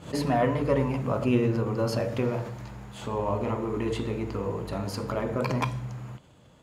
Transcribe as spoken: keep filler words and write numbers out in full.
इसमें ऐड नहीं करेंगे, बाकी ये ज़बरदस्त एक्टिव है। सो अगर आपको वीडियो अच्छी लगी तो चैनल सब्सक्राइब कर दें।